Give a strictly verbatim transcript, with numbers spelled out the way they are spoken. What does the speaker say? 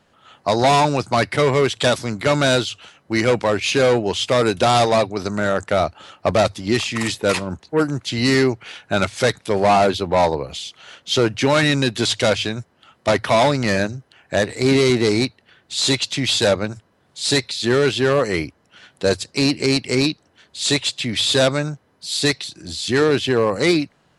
Along with my co-host Kathleen Gomez, we hope our show will start a dialogue with America about the issues that are important to you and affect the lives of all of us. So join in the discussion by calling in at eight eight eight, six two seven, six zero zero eight. That's eight eight eight, six two seven, six zero zero eight.